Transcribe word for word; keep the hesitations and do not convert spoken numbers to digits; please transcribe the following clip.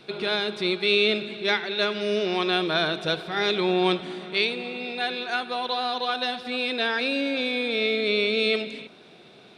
كاتبين يعلمون ما تفعلون إن الأبرار لفي نعيم